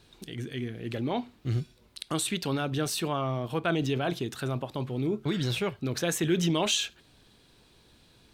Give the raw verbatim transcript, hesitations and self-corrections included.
également. Mmh. Ensuite, on a bien sûr un repas médiéval qui est très important pour nous. Oui, bien sûr. Donc ça, c'est le dimanche.